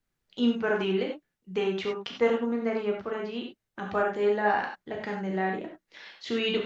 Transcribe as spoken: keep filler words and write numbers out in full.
imperdible. De hecho, ¿qué te recomendaría por allí? Aparte de la, la Candelaria, subir